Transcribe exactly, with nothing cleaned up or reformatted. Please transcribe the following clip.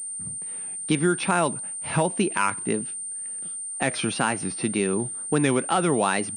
Give your child healthy, active exercises to do when they would otherwise